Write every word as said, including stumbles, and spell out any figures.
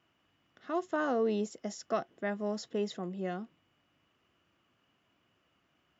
how far away is Ascott Raffles Place from here